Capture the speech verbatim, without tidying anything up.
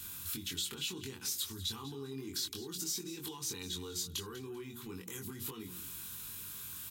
Features special guests where John Mulaney explores the city of Los Angeles during a week when every funny